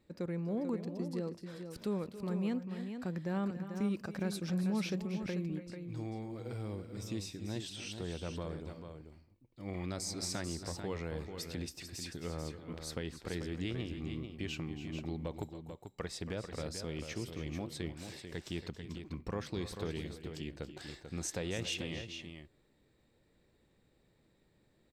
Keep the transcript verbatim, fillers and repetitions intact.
которые могут это сделать в тот момент, когда ты как раз уже не можешь это не проявить. Ну, э, здесь, знаешь, что я добавлю? У нас с Саней похожая стилистика э, своих произведений. Мы пишем глубоко про себя, про свои чувства, эмоции, какие-то прошлые истории, какие-то настоящие.